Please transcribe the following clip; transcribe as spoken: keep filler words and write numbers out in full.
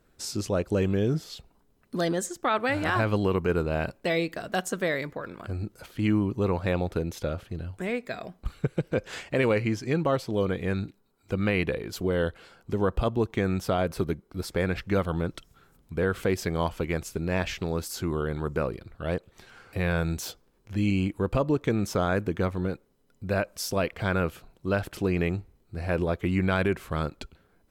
This is like Les Mis. Les Mis is Broadway, yeah. I have a little bit of that. There you go. That's a very important one. And a few little Hamilton stuff, you know. There you go. Anyway, he's in Barcelona in the May days, where the Republican side, so the, the Spanish government, they're facing off against the nationalists who are in rebellion, right? And the Republican side, the government, that's like kind of left-leaning. They had like a united front.